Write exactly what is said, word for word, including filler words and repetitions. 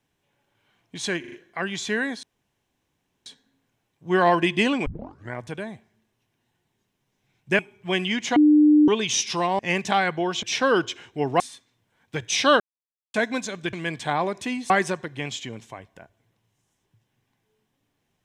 You say, are you serious? We're already dealing with it now today. That when you try a really strong anti-abortion church will rise, the church, segments of the mentalities rise up against you and fight that.